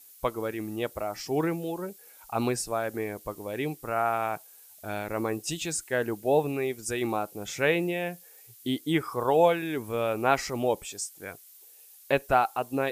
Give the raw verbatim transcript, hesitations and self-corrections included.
поговорим не про шуры-муры, а мы с вами поговорим про э, романтическое, любовные взаимоотношения и их роль в нашем обществе. Это одна